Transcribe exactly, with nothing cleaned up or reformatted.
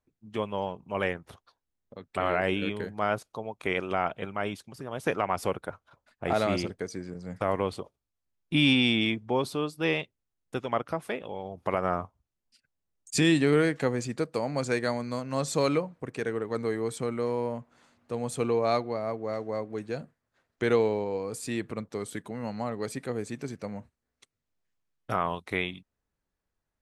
yo no, no le entro. Ok, La verdad, ok, ahí ok. más como que la, el maíz, ¿cómo se llama ese? La mazorca. Ahí Ah, la sí, mazorca, sí, sí, sí. sabroso. ¿Y vos sos de, de tomar café o para nada? Sí, yo creo que cafecito tomo, o sea, digamos, no, no solo, porque recuerdo cuando vivo solo, tomo solo agua, agua, agua, agua y ya. Pero sí, de pronto estoy con mi mamá o algo así, cafecito sí tomo. Ah, ok.